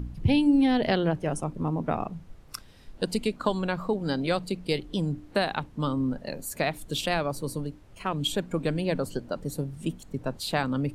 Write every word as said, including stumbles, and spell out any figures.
pengar eller att göra saker man mår bra av? Jag tycker kombinationen. Jag tycker inte att man ska eftersträva så som vi kanske programmerade oss lite. Att det är så viktigt att tjäna mycket